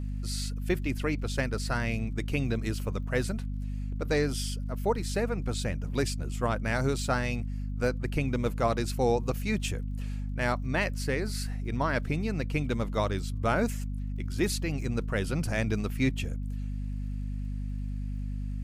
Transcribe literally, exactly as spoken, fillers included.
fifty-three percent are saying the kingdom is for the present, but there's forty-seven percent of listeners right now who are saying that the kingdom of God is for the future. Now, Matt says, in my opinion, the kingdom of God is both existing in the present and in the future.